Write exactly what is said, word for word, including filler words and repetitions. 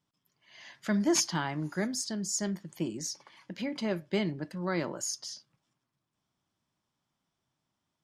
From this time Grimston's sympathies appear to have been with the Royalists.